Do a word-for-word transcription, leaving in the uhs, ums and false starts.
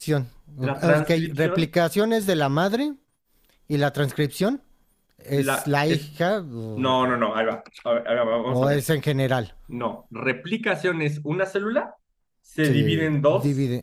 La transcripción. Okay, replicación es de la madre y la transcripción es la, la hija. Es... O... No, no, no, ahí va. A ver, a ver, vamos o a ver. Es en general. No, replicación es una célula, se sí, divide en dos divide.